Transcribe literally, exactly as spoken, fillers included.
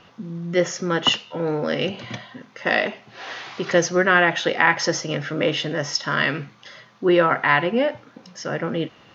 this much only. Okay, because we're not actually accessing information this time. We are adding it, so I don't need